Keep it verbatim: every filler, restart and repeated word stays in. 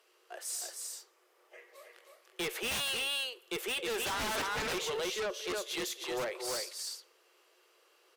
us. If he, if he desires a relationship, it's just grace.